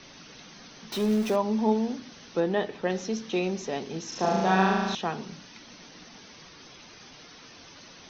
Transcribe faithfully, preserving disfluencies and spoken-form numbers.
Jing Jong Hong, Bernard Francis James and Iskandar Shah.